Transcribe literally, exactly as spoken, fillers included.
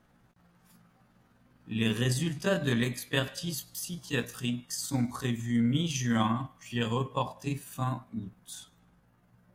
Les résultats de l'expertise psychiatrique sont prévus mi-juin puis reportés fin août.